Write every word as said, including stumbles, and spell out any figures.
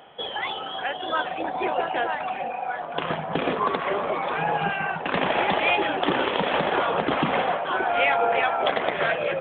Это у нас пенсия сейчас.